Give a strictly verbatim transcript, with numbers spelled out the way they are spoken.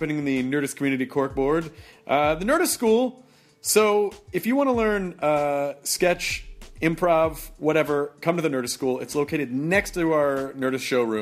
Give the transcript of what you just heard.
Opening the Nerdist Community Corkboard. Uh, the Nerdist School. So if you want to learn uh, sketch, improv, whatever, come to the Nerdist School. It's located next to our Nerdist showroom.